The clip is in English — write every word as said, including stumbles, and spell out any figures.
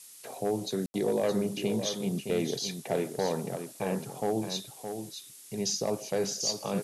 holds regular meetings in Davis, California, and holds Install Fests on